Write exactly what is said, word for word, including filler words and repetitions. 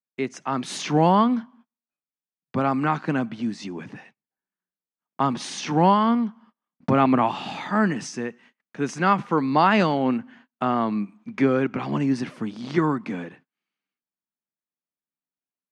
It's, I'm strong, but I'm not going to abuse you with it. I'm strong, but I'm going to harness it because it's not for my own um, good, but I want to use it for your good.